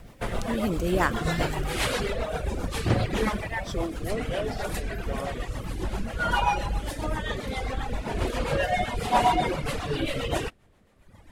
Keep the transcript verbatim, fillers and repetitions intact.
ไม่เห็นจะอยากมา